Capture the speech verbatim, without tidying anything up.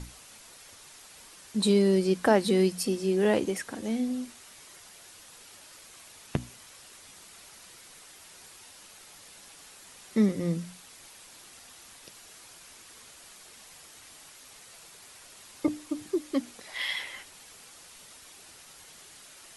じゅうじかじゅういちじぐらいですかね。うんうん。